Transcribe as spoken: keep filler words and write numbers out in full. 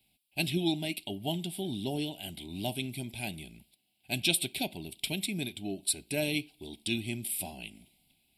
and who will make a wonderful, loyal and loving companion, and just a couple of twenty-minute walks a day will do him fine.